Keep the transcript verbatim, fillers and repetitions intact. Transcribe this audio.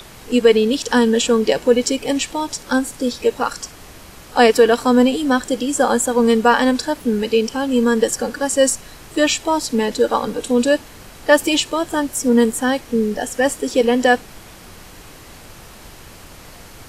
über die Nichteinmischung der Politik im Sport ans Licht gebracht. Ayatollah Khamenei machte diese Äußerungen bei einem Treffen mit den Teilnehmern des Kongresses für Sportmärtyrer und betonte, dass die Sportsanktionen zeigten, dass westliche Länder